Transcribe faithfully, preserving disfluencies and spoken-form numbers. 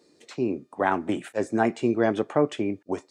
ground beef has nineteen grams of protein with